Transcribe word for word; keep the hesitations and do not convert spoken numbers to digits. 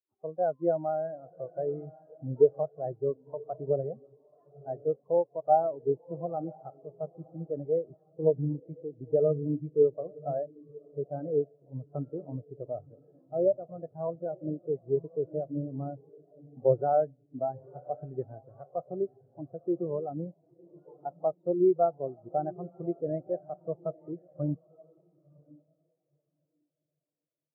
আচলতে আজি আমাৰ চৰকাৰী নিৰ্দেশত ৰাজ্য উৎসৱ পাতিব লাগে। ৰাজ্য উৎসৱ পতাৰ উদ্দেশ্য হ'ল আমি ছাত্ৰ ছাত্ৰীখিনি কেনেকৈ স্কুল অভিমুখী বিদ্যালয় অভিমুখী কৰিব পাৰোঁ, তাৰে সেইকাৰণে এই অনুষ্ঠানটো অনুষ্ঠিত কৰা হৈছে। আৰু ইয়াত আপোনাৰ দেখা হ'ল যে আপুনি যিহেতু কৈছে আপুনি আমাৰ বজাৰ বা শাক পাচলি দেখা আছে। শাক পাচলি কনচেপ্টটো এইটো হ'ল আমি শাক পাচলি বা দোকান এখন খুলি কেনেকৈ ছাত্ৰ ছাত্ৰীক